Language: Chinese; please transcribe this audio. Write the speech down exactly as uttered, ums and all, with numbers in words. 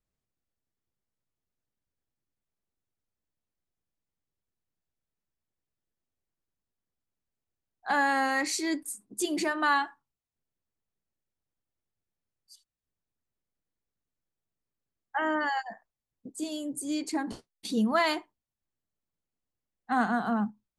呃，是晋升吗？呃，晋级成评委？嗯嗯嗯，